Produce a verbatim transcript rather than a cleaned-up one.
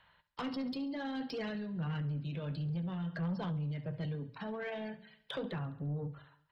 အာဂျင်တီးနားတရားရုံးကနေပြီးတော့ဒီမြန်မာခေါင်းဆောင်တွေနဲ့ပတ်သက်လို့ Power ထုတ်တာကို